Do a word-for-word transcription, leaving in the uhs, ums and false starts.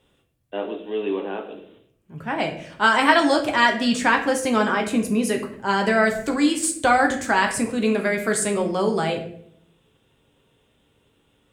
that was really what happened. Okay. Uh, I had a look at the track listing on iTunes Music. Uh, there are three starred tracks, including the very first single, Low Light.